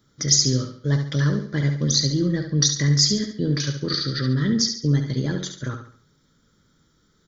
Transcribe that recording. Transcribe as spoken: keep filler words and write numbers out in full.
La clau per aconseguir una constància i uns recursos humans i materials propis.